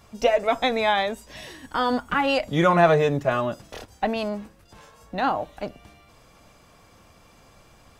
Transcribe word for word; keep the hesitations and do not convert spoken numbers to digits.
dead behind the eyes. Um, I. You don't have a hidden talent. I mean, no. I,